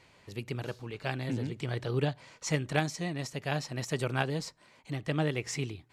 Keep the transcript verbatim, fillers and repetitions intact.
les víctimes republicanes, uh-huh. les víctimes de la dictadura, centrant-se, en aquest cas, en aquestes jornades, en el tema de l'exili.